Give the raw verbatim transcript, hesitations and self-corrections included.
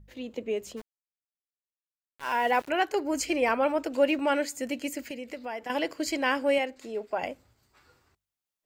ফ্রিতে পেয়েছি। আর আপনারা তো বুঝেনি, আমার মতো গরিব মানুষ যদি কিছু ফ্রিতে পায় তাহলে খুশি না হয়ে আর কি উপায়।